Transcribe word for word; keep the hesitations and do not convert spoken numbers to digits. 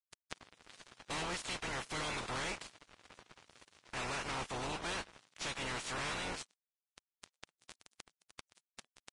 Always keeping your foot on the brake and letting off a little bit, checking your surroundings.